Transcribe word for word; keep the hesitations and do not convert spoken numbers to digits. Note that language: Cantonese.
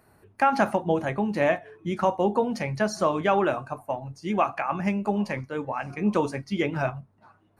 監察服務提供者，以確保工程質素優良及防止或減輕工程對環境造成之影響